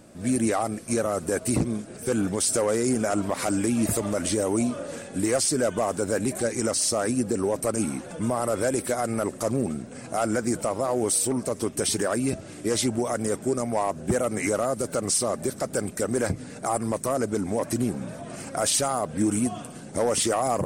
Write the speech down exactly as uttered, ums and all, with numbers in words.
تعبير عن إرادتهم في المستويين المحلي ثم الجهوي ليصل بعد ذلك إلى الصعيد الوطني. معنى ذلك أن القانون الذي تضعه السلطة التشريعية يجب أن يكون معبرا إرادة صادقة كاملة عن مطالب المواطنين. الشعب يريد هو شعار